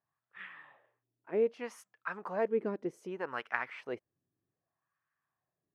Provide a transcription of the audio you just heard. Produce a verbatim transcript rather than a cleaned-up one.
I just I'm glad we got to see them, like, actually